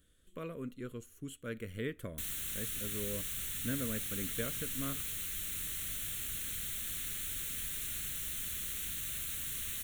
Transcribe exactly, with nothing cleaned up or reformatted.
Fußballer und ihre Fußballgehälter. Das heißt also, ne, wenn man jetzt mal den Querschnitt macht,